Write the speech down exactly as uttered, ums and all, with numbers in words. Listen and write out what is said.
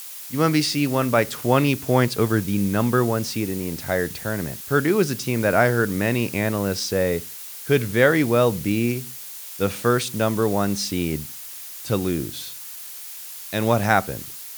U M B C won by twenty points over the number one seed in the entire tournament. Purdue is a team that I heard many analysts say could very well be the first number one seed to lose. And what happened?